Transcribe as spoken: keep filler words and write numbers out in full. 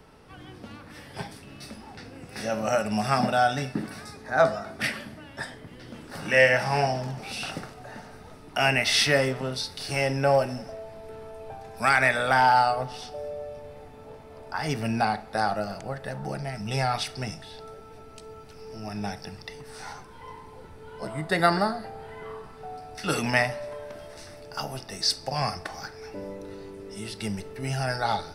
You ever heard of Muhammad Ali? Have I? Larry Holmes, Ernest Shavers, Ken Norton, Ronnie Lyles. I even knocked out, uh, what's that boy named? Leon Spinks. One knocked them teeth out. What, you think I'm lying? Look, man, I was their sparring partner. They used to give me three hundred dollars